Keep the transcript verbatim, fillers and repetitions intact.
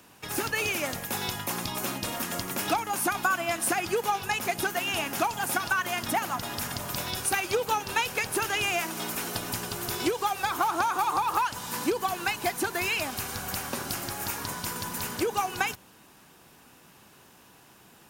To the end. Go to somebody and say, you're going to make it to the end. Go to somebody and tell them. Say, you're going to make it to the end. You're going to ha, ha, ha, ha, ha. You gonna make it to the end. You're going to make